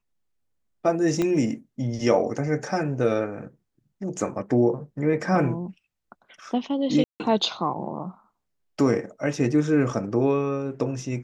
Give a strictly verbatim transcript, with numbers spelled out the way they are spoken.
犯罪心理有，但是看的不怎么多，因为看哦，但犯罪心理太长了。对，而且就是很多东西